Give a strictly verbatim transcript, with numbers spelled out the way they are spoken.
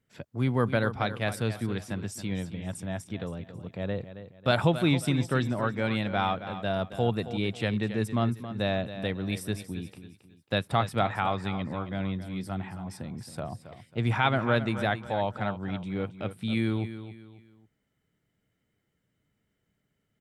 we were we better were podcast better hosts, we would have sent this to you in advance and asked you to like look at it. But hopefully you've seen the stories in the Oregonian about the poll that D H M did this month that they released this week that talks about housing and Oregonians' views on housing. So if you haven't read the exact poll, I'll kind of read you a, a few